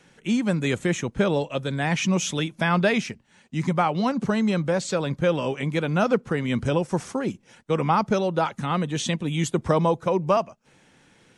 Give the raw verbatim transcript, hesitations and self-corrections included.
even the official pillow of the National Sleep Foundation. You can buy one premium best-selling pillow and get another premium pillow for free. Go to my pillow dot com and just simply use the promo code Bubba.